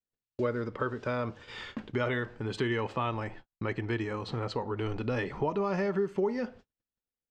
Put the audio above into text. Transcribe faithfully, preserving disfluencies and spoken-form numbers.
weather, the perfect time to be out here in the studio finally making videos, and that's what we're doing today. What do I have here for you?